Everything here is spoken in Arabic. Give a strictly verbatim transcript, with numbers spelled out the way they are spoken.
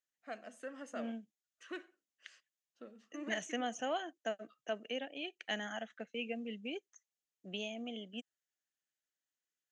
هنقسّمها سوا. إمم. ماشي. نقسّمها سوا؟ طب طب إيه رأيِك أنا أعرف كافيه جنب البيت بيعمل البيتزا